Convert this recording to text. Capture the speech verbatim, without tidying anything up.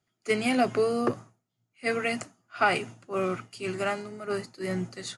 Tenía el apodo "Everett High" porque el gran número de estudiantes